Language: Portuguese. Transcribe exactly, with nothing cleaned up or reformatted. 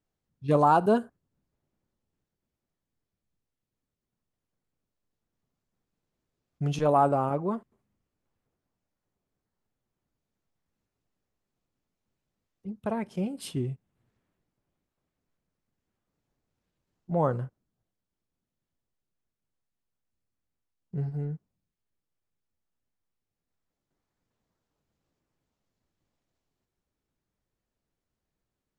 Gelada. Muito gelada a água. Tem praia quente? Morna. Uhum.